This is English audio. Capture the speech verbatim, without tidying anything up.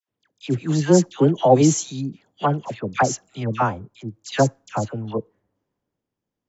If users don't always see one of your bytes nearby, it just doesn't work.